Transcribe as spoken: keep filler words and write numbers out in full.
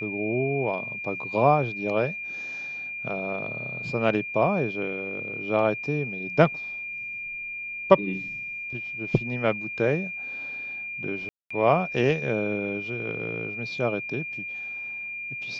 peu gros, un pas gras, je dirais. Euh, ça n'allait pas et je, j'ai arrêté, mais d'un coup, pop, Mm. je finis ma bouteille de jus de bois et euh, je, je me suis arrêté. Puis, et puis